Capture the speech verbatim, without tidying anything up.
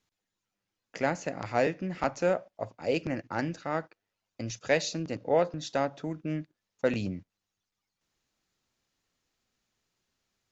Klasse erhalten hatte, auf eigenen Antrag entsprechend den Ordensstatuten verliehen.